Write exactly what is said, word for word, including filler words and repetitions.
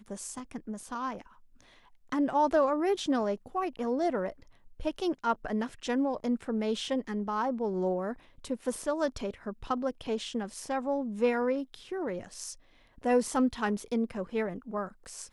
the second Messiah, and although originally quite illiterate, picking up enough general information and Bible lore to facilitate her publication of several very curious, though sometimes incoherent works.